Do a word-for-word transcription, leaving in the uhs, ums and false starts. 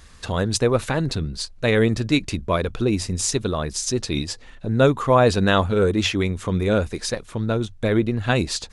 Times there were phantoms. They are interdicted by the police in civilized cities, and no cries are now heard issuing from the earth except from those buried in haste.